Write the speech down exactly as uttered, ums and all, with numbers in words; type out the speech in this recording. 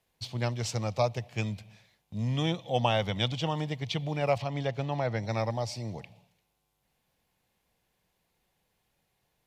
spuneam de sănătate când nu o mai avem. Ne aducem aminte că ce bună era familia când nu o mai avem, când am rămas singuri.